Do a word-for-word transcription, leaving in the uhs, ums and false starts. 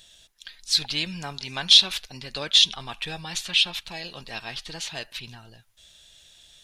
Zudem nahm die Mannschaft an der Deutschen Amateurmeisterschaft teil und erreichte das Halbfinale.